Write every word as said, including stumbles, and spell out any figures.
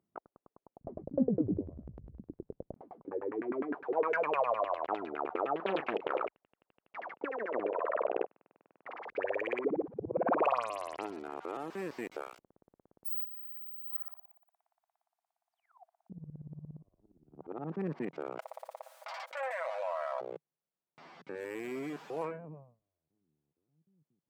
Another visitor. Another visitor. Stay forever.